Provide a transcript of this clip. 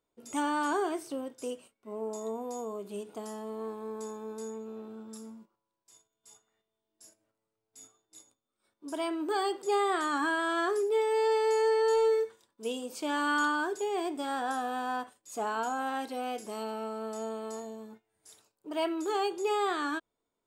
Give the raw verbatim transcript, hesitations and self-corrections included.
श्रुति पूजिता। ब्रह्मज्ञान विशारदा शारदा ब्रह्मज्ञान